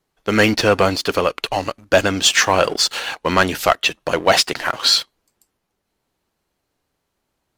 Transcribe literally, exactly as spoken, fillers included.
The main turbines developed on Benham's trials were manufactured by Westinghouse.